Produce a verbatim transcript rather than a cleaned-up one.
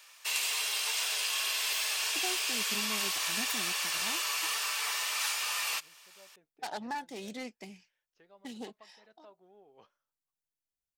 초등학생이 그런 말 안 하지 않았어요? 초등학생 때 엄마한테 이를 때 제가 먼저 빡빡 때렸다고.